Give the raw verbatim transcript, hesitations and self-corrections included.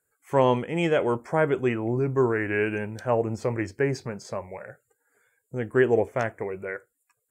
from any that were privately liberated and held in somebody's basement somewhere. There's a great little factoid there.